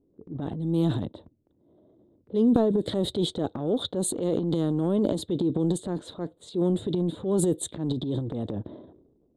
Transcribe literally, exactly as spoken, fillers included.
über eine Mehrheit. Klingbeil bekräftigte auch, dass er in der neuen S P D-Bundestagsfraktion für den Vorsitz kandidieren werde.